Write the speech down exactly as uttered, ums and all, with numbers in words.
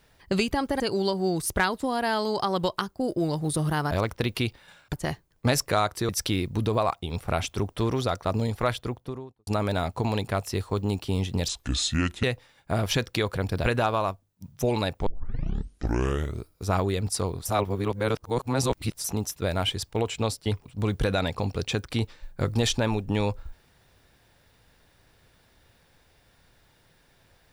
Vítam teda úlohu správcu areálu, alebo akú úlohu zohráva elektriky. Mestská akciovsky budovala infraštruktúru, základnú infraštruktúru, to znamená komunikácie, chodníky, inžinierské siete. Všetky okrem teda predávala voľné po pre záujemcov salvo výrobkoch v mezochytníctve našej spoločnosti. Boli predané komplet všetky. K dnešnému dňu